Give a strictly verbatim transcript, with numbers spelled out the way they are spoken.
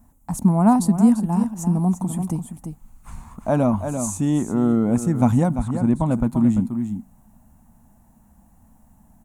À ce moment-là, se dire, là, c'est le moment de consulter. Alors, Alors c'est euh, assez variable, parce que ça dépend de la pathologie.